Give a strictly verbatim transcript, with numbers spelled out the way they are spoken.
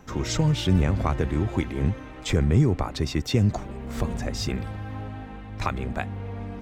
出双十年华的刘慧玲却没有把这些艰苦放在心里。她明白，